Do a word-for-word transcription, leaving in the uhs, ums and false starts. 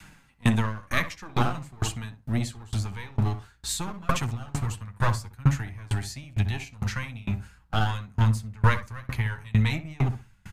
and there are extra law enforcement resources available. So much of law enforcement across the country has received additional training on, on some direct threat care and may be able